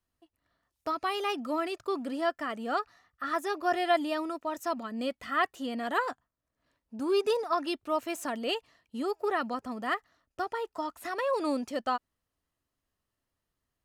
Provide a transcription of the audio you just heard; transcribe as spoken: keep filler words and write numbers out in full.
तपाईँलाई गणितको गृहकार्य आज गरेर ल्याउनुपर्छ भन्ने थाहा थिएन र? दुई दिनअघि प्रोफेसरले यो कुरा बताउँदा तपाईँ कक्षामै हुनुहुन्थ्यो त।